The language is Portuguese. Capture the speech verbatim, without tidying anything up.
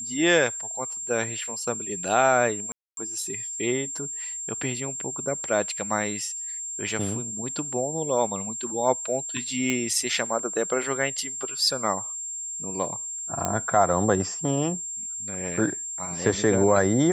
dia, por conta da responsabilidade, muita coisa a ser feito, eu perdi um pouco da prática, mas eu já fui Sim. muito bom no LoL, mano. Muito bom a ponto de ser chamado até pra jogar em time profissional no LoL. Ah, caramba, aí sim. hein? É, Por- ah, é Você muito. chegou aí